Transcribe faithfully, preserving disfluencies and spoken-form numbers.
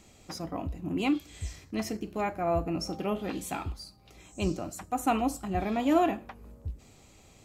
se rompe, muy bien. No es el tipo de acabado que nosotros realizamos. Entonces pasamos a la remalladora.